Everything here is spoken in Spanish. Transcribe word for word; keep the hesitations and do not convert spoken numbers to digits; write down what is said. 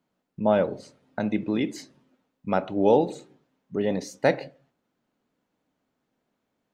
Miles, Andy Blitz, Matt Walsh, Brian Stack.